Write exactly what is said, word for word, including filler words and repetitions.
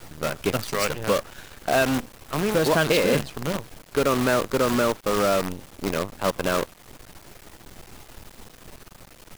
uh, gifts That's right, and stuff. Yeah. But um, I mean, first hand experience from Mel. Good on Mel. Good on Mel for um, you know, helping out.